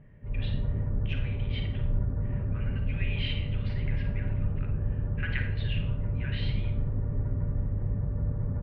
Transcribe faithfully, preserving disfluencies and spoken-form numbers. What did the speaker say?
就是注意力写作。好，那注意力写作是一个什么样的方法？它讲的是说你要吸引